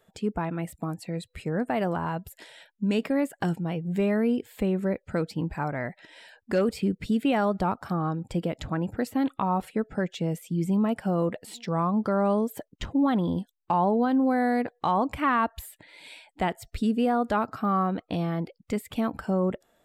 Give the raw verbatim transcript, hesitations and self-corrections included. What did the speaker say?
to you by my sponsors, Pure VitaLabs, makers of my very favorite protein powder. Go to P V L dot com to get twenty percent off your purchase using my code strong girls twenty, all one word, all caps. That's P V L dot com and discount code